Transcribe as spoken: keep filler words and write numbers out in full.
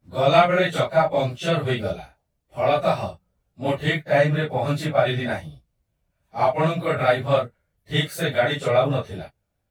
ଗଲାବେଳେ ଚକା ପଙ୍କ୍ଚର ହୋଇଗଲା। ଫଳତଃ ମୁଁ ଠିକ୍ ଟାଇମ୍‌ରେ ପହଞ୍ଚି ପାରିଲି ନାହିଁ। ଆପଣଙ୍କ ଡ୍ରାଇଭର ଠିକ୍‌ସେ ଗାଡ଼ି ଚଳାଉ ନଥିଲା।